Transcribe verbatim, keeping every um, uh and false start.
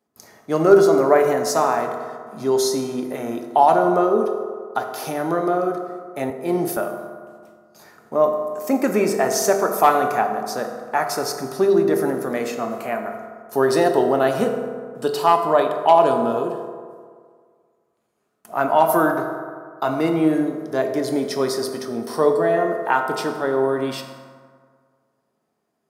You'll notice on the right-hand side, you'll see a auto mode, a camera mode, and info. Well, think of these as separate filing cabinets that access completely different information on the camera. For example, when I hit the top right auto mode, I'm offered a menu that gives me choices between program, aperture priority,